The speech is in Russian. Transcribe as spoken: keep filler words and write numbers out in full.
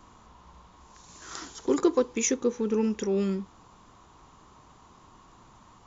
сколько подписчиков у трум трум